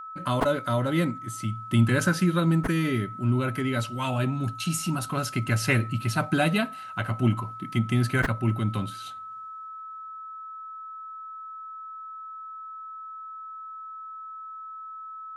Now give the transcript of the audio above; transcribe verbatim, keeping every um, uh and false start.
Ahora, ahora bien, si te interesa así realmente un lugar que digas, wow, hay muchísimas cosas que, que hacer y que esa playa, Acapulco. Ti- ti- Tienes que ir a Acapulco entonces.